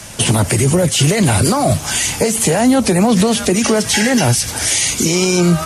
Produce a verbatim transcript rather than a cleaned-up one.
Es una película chilena, no. Este año tenemos dos películas chilenas y